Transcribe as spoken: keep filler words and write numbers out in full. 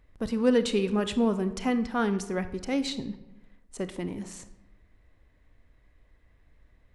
"But he will achieve much more than ten times the reputation," said Phineas.